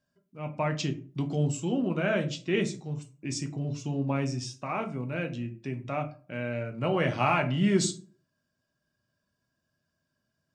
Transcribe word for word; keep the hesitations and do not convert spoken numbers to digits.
a parte do consumo, né? A gente ter esse, esse consumo mais estável, né? De tentar é, não errar nisso.